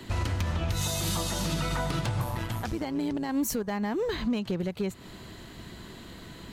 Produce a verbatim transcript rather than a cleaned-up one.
අපි දැන් එහෙමනම් සූදානම් මේ කෙවිල කේස්